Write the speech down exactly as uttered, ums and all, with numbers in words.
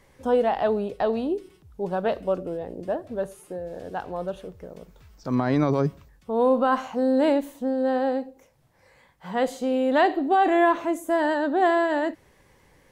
طايره قوي قوي وغباء برضو يعني ده، بس لا ما اقدرش اقول كده برضو. سمعينا طيب. وبحلف لك هشيلك بره حسابات